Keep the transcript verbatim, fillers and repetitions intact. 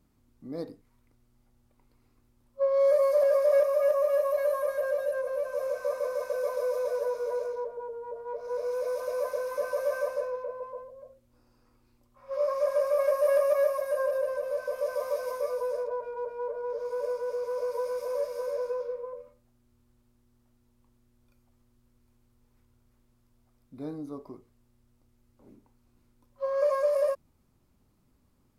Mary.連続